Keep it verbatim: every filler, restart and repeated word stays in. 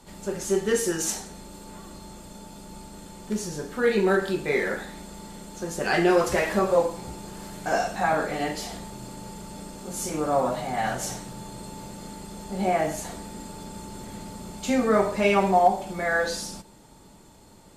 So like I said, this is this is a pretty murky bear. So like I said, I know it's got cocoa uh, powder in it. Let's see what all it has. It has two row pale malt Maris